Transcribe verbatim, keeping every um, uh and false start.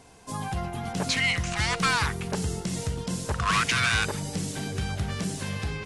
Team, fall back! Roger that.